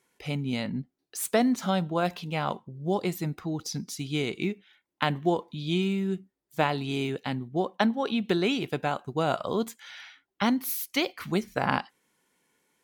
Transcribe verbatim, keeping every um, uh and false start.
opinion, spend time working out what is important to you and what you value and what and what you believe about the world, and stick with that.